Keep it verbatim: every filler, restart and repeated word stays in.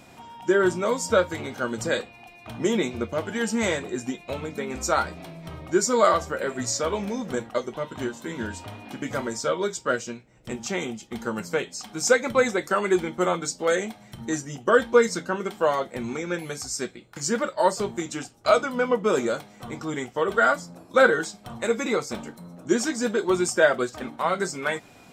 There is no stuffing in Kermit's head, meaning the puppeteer's hand is the only thing inside. This allows for every subtle movement of the puppeteer's fingers to become a subtle expression and change in Kermit's face. The second place that Kermit has been put on display is the birthplace of Kermit the Frog in Leland, Mississippi. The exhibit also features other memorabilia, including photographs, letters, and a video center. This exhibit was established in August of nineteen